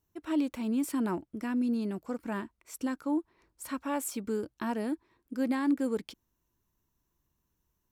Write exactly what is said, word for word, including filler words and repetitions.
बे फालिथायनि सानाव गामिनि नखरफ्रा सिथ्लाखौ साफा सिबो आरो गोदान गोबोरखि